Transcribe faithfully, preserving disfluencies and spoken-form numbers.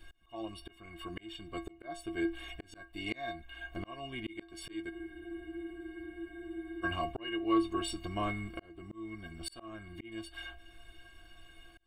columns, different information, but the best of it is at the end, and not only do you get to say the and how bright it was versus the moon, uh, the moon and the sun and Venus,